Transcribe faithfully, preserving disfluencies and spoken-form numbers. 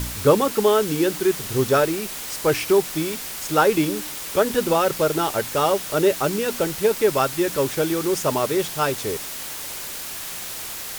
ગમકમાં નિયંત્રિત ધ્રુજારી, સ્પષ્ટોક્તિ, સ્લાઇડિંગ, કંઠદ્વાર પરના અટકાવ અને અન્ય કંઠ્ય કે વાદ્ય કૌશલ્યોનો સમાવેશ થાય છે.